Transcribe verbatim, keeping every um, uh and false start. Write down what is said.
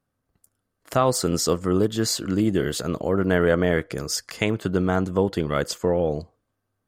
Thousands of religious leaders and ordinary Americans came to demand voting rights for all.